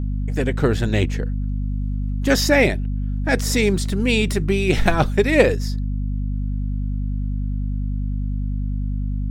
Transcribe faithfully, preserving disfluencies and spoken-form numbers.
that occurs in nature. Just saying. That seems to me to be how it is.